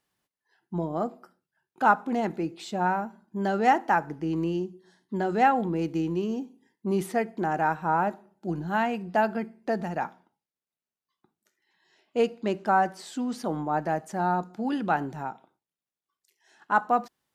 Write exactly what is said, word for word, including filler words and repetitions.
मग कापण्यापेक्षा नव्या ताकदीने, नव्या उमेदीने निसटणारा हात पुन्हा एकदा घट्ट धरा. एकमेकात सुसंवादाचा पूल बांधा. आपाप